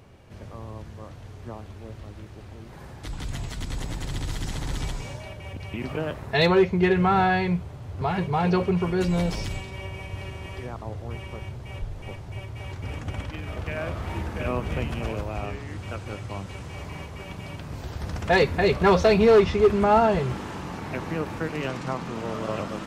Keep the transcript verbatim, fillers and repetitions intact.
Um, Josh, where's my vehicle, please? You bet. Anybody can get in mine. Mine, mine's open for business. Yeah, I'll orange person. I don't think he'll allow you. That's their fun. Hey, hey, no, saying Healy should get in mine. I feel pretty uncomfortable. Uh,